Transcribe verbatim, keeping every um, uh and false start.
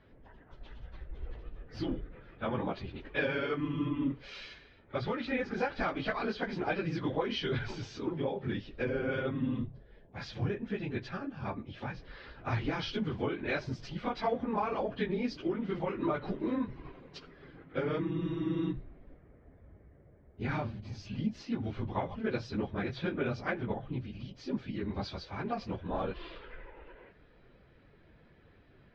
So, da haben wir nochmal Technik. Ähm, was wollte ich denn jetzt gesagt haben? Ich habe alles vergessen. Alter, diese Geräusche, das ist unglaublich. Ähm, was wollten wir denn getan haben? Ich weiß. Ach ja, stimmt, wir wollten erstens tiefer tauchen mal auch demnächst und wir wollten mal gucken. Ähm, ja, dieses Lithium, wofür brauchen wir das denn nochmal? Jetzt fällt mir das ein, wir brauchen irgendwie Lithium für irgendwas. Was war denn das nochmal?